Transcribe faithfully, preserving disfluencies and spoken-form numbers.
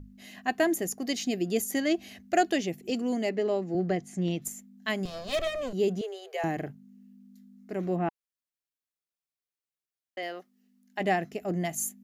A tam se skutečně vyděsili, protože v iglu nebylo vůbec nic. Ani jeden jediný dar. Proboha. A dárky odnes.